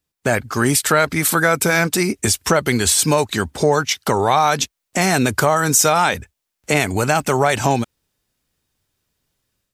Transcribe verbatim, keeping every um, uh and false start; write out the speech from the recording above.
That grease trap you forgot to empty is prepping to smoke your porch, garage, and the car inside. And without the right home